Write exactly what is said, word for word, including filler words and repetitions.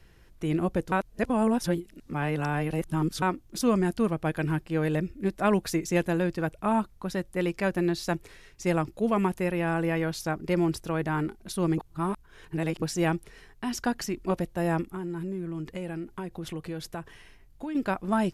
Suomea turvapaikanhakijoille. Nyt aluksi sieltä löytyvät aakkoset, eli käytännössä siellä on kuvamateriaalia, jossa demonstroidaan Suomen kaaleikosia. S kaksi-opettaja Anna Nylund Eiran aikuislukiosta. Kuinka vaikea